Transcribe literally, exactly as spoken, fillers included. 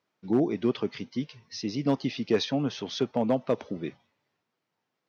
Go et d'autres critiques, ces identifications ne sont cependant pas prouvées.